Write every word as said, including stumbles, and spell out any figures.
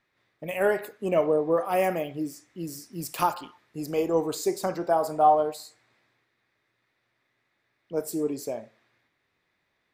And Eric, you know, we're, we're IMing, he's, he's, he's cocky. He's made over six hundred thousand dollars. Let's see what he's saying.